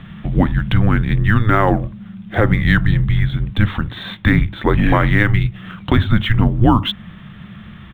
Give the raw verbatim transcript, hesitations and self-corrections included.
of what you're doing, and you're now having Airbnbs in different states, like yeah. Miami, places that you know works.